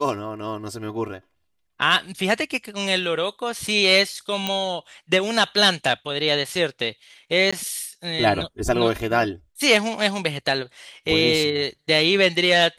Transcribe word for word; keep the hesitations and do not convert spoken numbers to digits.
Oh, no, no, no se me ocurre. Ah, fíjate que con el loroco sí es como de una planta, podría decirte. Es, eh, no, Claro, es algo no- vegetal. sí, es un, es un vegetal. Buenísimo. Eh, de ahí vendría